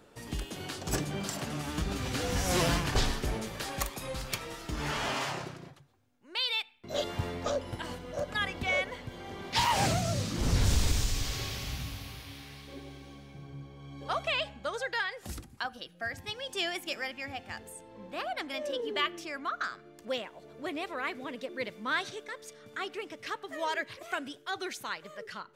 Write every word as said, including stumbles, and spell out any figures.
Okay, first thing we do is get rid of your hiccups. Then I'm gonna take you back to your mom. Well, whenever I want to get rid of my hiccups, I drink a cup of water from the other side of the cup.